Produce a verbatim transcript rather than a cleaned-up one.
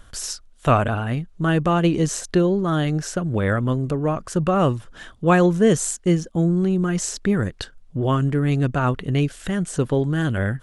Psst, thought I, my body is still lying somewhere among the rocks above, while this is only my spirit, wandering about in a fanciful manner